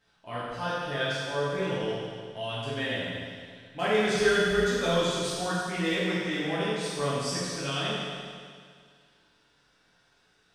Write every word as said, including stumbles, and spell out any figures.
Our podcasts are available on demand. My name is Derek Pritchett, the host of Sports Beat A weekday mornings from six to nine.